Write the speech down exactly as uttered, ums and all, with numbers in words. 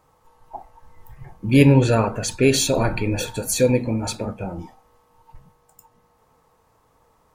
Viene usata spesso anche in associazione con l'aspartame.